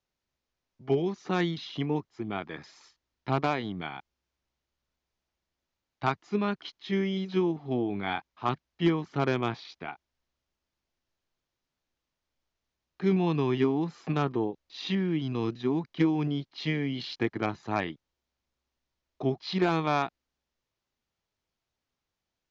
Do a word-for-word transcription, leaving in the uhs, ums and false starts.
防災下妻です。ただいま、竜巻注意情報が発表されました。雲の様子など周囲の状況に注意してください。こちらは